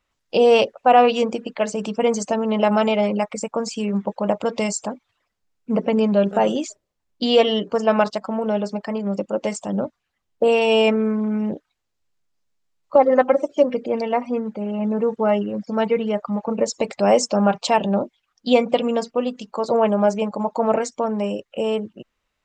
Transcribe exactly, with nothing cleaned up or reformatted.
Eh, para identificar si hay diferencias también en la manera en la que se concibe un poco la protesta, dependiendo del Ujú. país, y el, pues la marcha como uno de los mecanismos de protesta, ¿no? Em, ¿Cuál es la percepción que tiene la gente en Uruguay, en su mayoría, como con respecto a esto, a marchar, ¿no? Y en términos políticos, o bueno, más bien como cómo responde